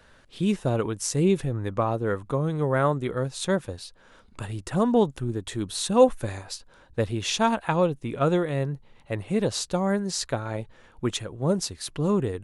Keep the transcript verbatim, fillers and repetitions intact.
He thought it would save him the bother of going around the Earth's surface, but he tumbled through the tube so fast that he shot out at the other end and hit a star in the sky, which at once exploded,